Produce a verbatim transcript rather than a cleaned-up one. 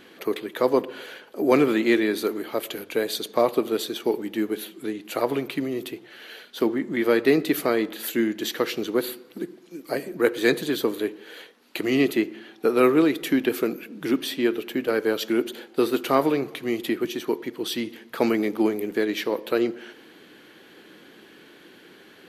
totally covered. One of the areas that we have to address as part of this is what we do with the travelling community. So we, we've identified through discussions with the representatives of the community that there are really two different groups here. There are two diverse groups. There's the travelling community, which is what people see coming and going in very short time.